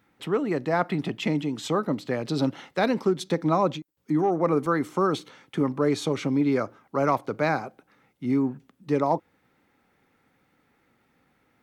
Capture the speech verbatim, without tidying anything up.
It's really adapting to changing circumstances, and that includes technology. You were one of the very first to embrace social media right off the bat. You did all